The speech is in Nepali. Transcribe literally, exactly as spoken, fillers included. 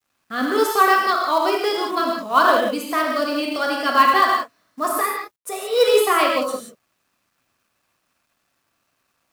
हाम्रो सडकमा अवैध रूपमा घरहरू विस्तार गरिने तरिकाबाट म साँच्चै रिसाएको छु।